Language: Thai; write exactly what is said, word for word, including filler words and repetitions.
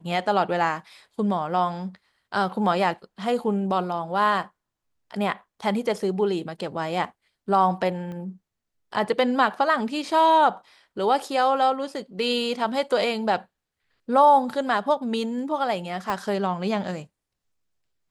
เงี้ยตลอดเวลาคุณหมอลองเอ่อคุณหมออยากให้คุณบอลลองว่าเนี่ยแทนที่จะซื้อบุหรี่มาเก็บไว้อะลองเป็นอาจจะเป็นหมากฝรั่งที่ชอบ หรือว่าเคี้ยวแล้วรู้สึกดีทำให้ตัวเองแบบโล่งขึ้นมาพวกมิ้นท์พวกอะไรอย่างเงี้ยค่ะ เคยลองหรือยังเอ่ย